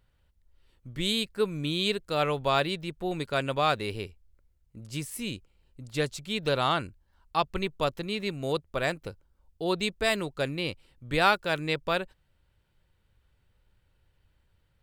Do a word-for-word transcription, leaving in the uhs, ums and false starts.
बी इक मीर कारोबारी दी भूमिका नभाऽ दे हे, जिस्सी जच्चगी दुरान अपनी पत्नी दी मौती परैंत्त ओह्‌दी भैनु कन्नै ब्याह् करने पर